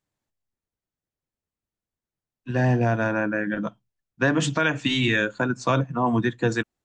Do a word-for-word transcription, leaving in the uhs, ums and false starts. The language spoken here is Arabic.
لا لا لا لا لا يا جدع. ده يا باشا طالع فيه خالد صالح ان هو مدير كازينو.